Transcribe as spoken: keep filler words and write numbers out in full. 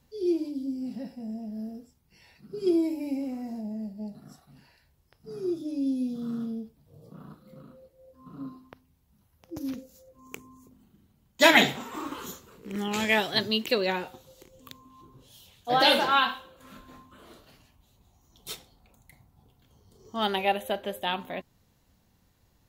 Yes. Yes. Gimme! No, I gotta let me go out. Alexa off. Hold on, I gotta set this down first.